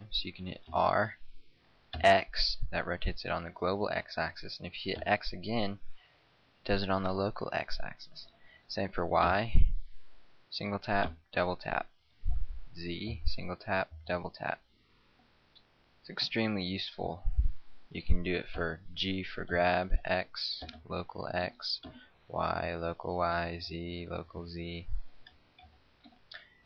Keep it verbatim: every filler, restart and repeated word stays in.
So you can hit R, X, that rotates it on the global x-axis, and if you hit X again, it does it on the local x-axis. Same for Y, single tap, double tap. Z, single tap, double tap. It's extremely useful. You can do it for G for grab, X, local X, Y, local Y, Z, local Z.